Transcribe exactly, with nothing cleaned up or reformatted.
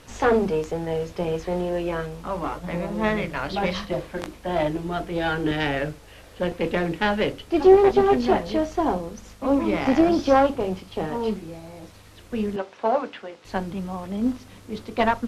Sundays in those days when you were young? Oh, well, they were very nice. Much different then than what they are now. It's like they don't have it. Did you enjoy church yourselves? Oh, yes. Did you enjoy going to church? Oh, yes. We looked forward to it Sunday mornings. We used to get up